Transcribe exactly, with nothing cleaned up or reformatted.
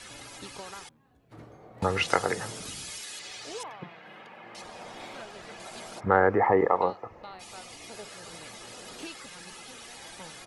이거랑 ما بشتغل يعني. ما دي حقيقة برضه.